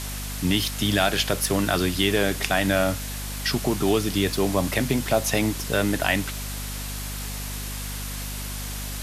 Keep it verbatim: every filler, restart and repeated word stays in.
nicht die Ladestation, also jede kleine Schuko-Dose, die jetzt irgendwo am Campingplatz hängt, äh, mit ein